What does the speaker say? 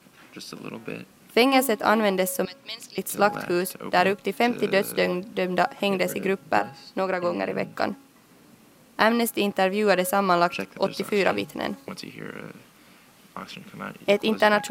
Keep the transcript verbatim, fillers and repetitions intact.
Just a little bit. Fängelset användes som ett mänskligt slakthus där upp till femtio dödsdömda hängdes i grupper några gånger i veckan. Amnesty intervjuade sammanlagt åttiofyra vittnen. Ett internationellt